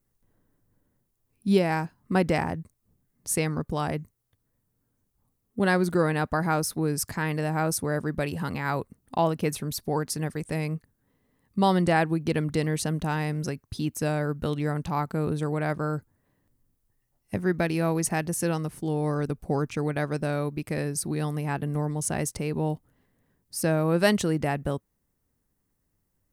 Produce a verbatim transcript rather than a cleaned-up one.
Yeah, my dad, Sam replied. When I was growing up, our house was kind of the house where everybody hung out, all the kids from sports and everything. Mom and Dad would get them dinner sometimes, like pizza or build your own tacos or whatever. Everybody always had to sit on the floor or the porch or whatever, though, because we only had a normal-sized table. So eventually Dad built